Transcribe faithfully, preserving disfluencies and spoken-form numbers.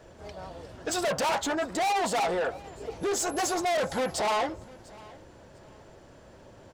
This is a doctrine of devils out here. This, this is not a good time.